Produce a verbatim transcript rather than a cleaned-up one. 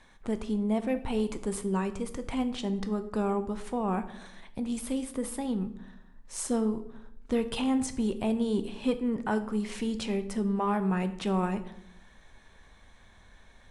that he never paid the slightest attention to a girl before, and he says the same. So there can't be any hidden ugly feature to mar my joy.